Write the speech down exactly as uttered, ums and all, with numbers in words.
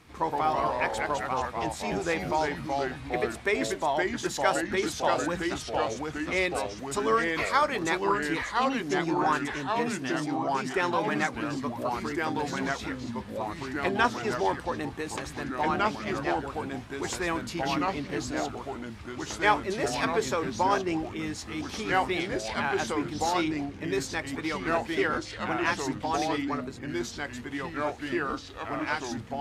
profile or X profile and see who they follow. If it's baseball, discuss baseball with them. And to learn how to network to anything you want in business, please download my networking book for free. Download my networking book for free. And nothing is more important in business than bonding and networking, which they don't teach you in business school. Now, in this episode, bonding is a key theme, uh, as we can see in this next video up here, when actually bonding with one of his in this next video up here, when actually